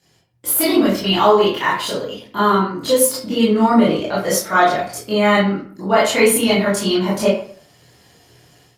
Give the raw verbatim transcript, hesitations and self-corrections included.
sitting with me all week, actually. Um, just the enormity of this project and what Tracy and her team have taken